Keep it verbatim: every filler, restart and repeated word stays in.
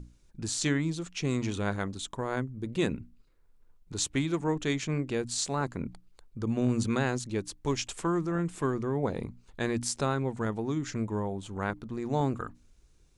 The series of changes I have described begin. The speed of rotation gets slackened, the moon's mass gets pushed further and further away, and its time of revolution grows rapidly longer.